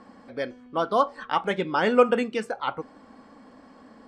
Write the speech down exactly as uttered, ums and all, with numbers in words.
রাখবেন, নয়তো আপনাকে মানি লন্ডারিং কেসে আটক